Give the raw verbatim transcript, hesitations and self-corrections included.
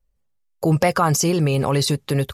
Kun Pekan silmiin oli syttynyt